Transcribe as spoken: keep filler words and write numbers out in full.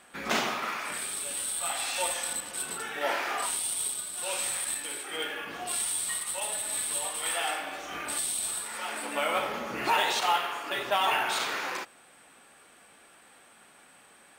Take time.